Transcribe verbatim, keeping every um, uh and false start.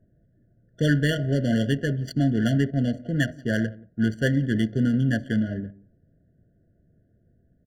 Colbert voit dans le rétablissement de l'indépendance commerciale le salut de l'économie nationale.